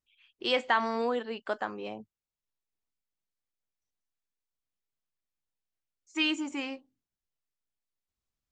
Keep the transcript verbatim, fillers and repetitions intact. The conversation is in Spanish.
Y está muy rico también. Sí, sí, sí.